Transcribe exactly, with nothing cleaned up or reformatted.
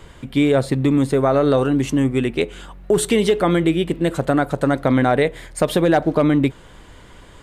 कि सिद्धू मूसेवाला, लॉरेंस बिश्नोई को लेके, उसके नीचे कमेंट देखिए कितने खतरनाक खतरनाक कमेंट आ रहे हैं। सबसे पहले आपको कमेंट